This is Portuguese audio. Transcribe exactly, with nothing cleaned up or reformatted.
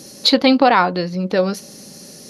temporadas, então